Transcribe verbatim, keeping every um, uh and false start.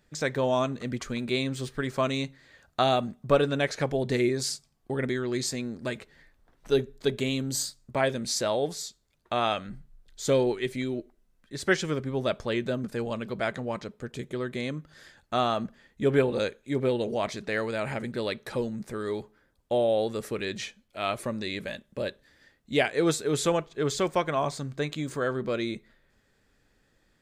that go on in between games was pretty funny. Um, but in the next couple of days, we're going to be releasing like the, the games by themselves. Um, so if you, especially for the people that played them, if they want to go back and watch a particular game, um, you'll be able to, you'll be able to watch it there without having to like comb through all the footage, uh, from the event. But yeah, it was, it was so much, it was so fucking awesome. Thank you for everybody